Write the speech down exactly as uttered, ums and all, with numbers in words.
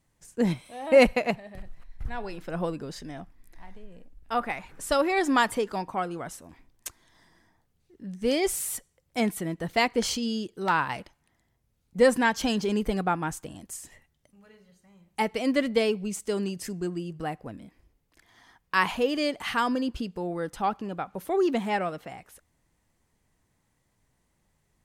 Not waiting for the Holy Ghost, Chanel. I did. Okay, so here's my take on Carlee Russell. This incident, the fact that she lied, does not change anything about my stance. What is your stance? At the end of the day, we still need to believe black women. I hated how many people were talking about, before we even had all the facts,